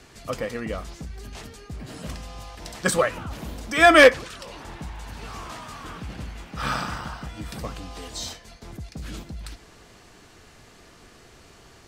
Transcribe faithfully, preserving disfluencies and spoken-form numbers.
Okay, here we go. This way! Damn it! You fucking bitch.